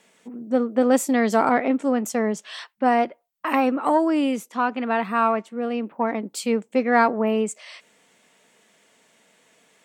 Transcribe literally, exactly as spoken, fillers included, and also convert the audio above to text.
the, the listeners are, are influencers, but I'm always talking about how it's really important to figure out ways